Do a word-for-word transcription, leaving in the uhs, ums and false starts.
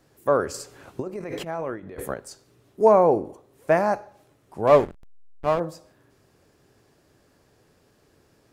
First, look at the calorie difference. Whoa, fat, gross. Carbs,